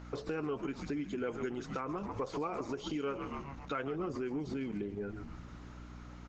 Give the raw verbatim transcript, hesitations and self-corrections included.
постоянного представителя Афганистана, посла Захира Танина, за его заявление.